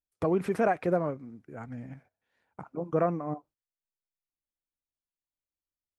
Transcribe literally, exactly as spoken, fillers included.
طويل في فرق كده ما- يعني لونج ران اه.